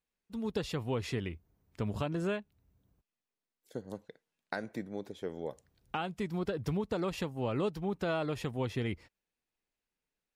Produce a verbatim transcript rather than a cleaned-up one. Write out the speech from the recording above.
דמות השבוע שלי. אתה מוכן לזה? אנטי דמות השבוע. אנטי דמות, דמות הלא שבוע, לא דמות הלא שבוע שלי.